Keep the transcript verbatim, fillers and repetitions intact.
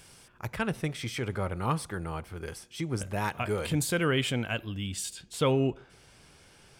I kind of think she should have got an Oscar nod for this. She was that good. Uh, consideration at least. So